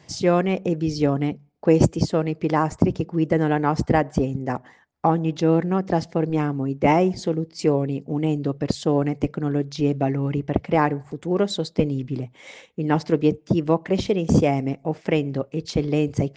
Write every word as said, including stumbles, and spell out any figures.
Passione e visione. Questi sono i pilastri che guidano la nostra azienda. Ogni giorno trasformiamo idee in soluzioni, unendo persone, tecnologie e valori per creare un futuro sostenibile. Il nostro obiettivo è crescere insieme, offrendo eccellenza ai